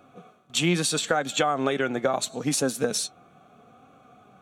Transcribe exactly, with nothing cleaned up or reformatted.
Jesus describes John later in the gospel. He says this,